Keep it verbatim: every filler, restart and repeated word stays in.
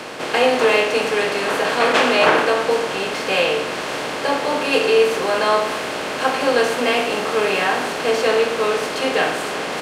I would like to introduce how to make tteokbokki today. Tteokbokki is one of popular snack in Korea, especially for students.